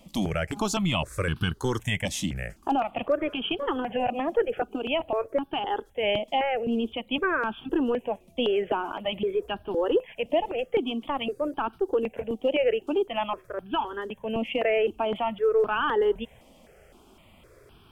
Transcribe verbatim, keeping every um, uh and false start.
Che cosa mi offre per Corti e Cascine? Allora, per Corti e Cascine è una giornata di fattoria a porte aperte. È un'iniziativa sempre molto attesa dai visitatori e permette di entrare in contatto con i produttori agricoli della nostra zona, di conoscere il paesaggio rurale, di